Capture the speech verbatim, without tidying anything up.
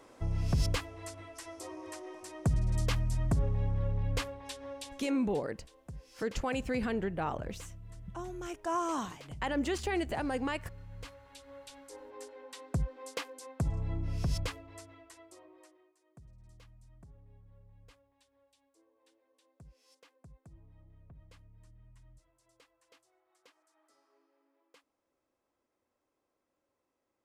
Skimboard for twenty-three hundred dollars. Oh my God. And I'm just trying to, th- I'm like, my...